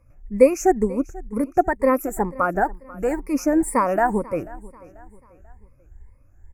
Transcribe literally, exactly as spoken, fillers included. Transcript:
देशदूत वृत्तपत्राचे संपादक देवकिशन सारडा होते.